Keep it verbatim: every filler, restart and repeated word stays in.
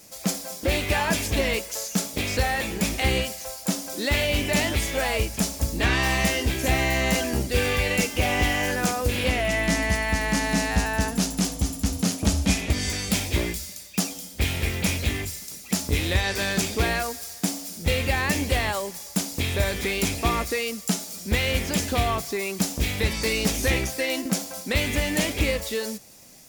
Pick up sticks, seven, eight, lay them straight. Nine, ten, do it again, oh yeah. Eleven, twelve, dig and delve. Thirteen, fourteen, maids are courting. Fifteen, sixteen, maids in the kitchen.